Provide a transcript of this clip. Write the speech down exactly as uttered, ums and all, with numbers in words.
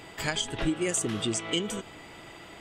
cache the P V S images into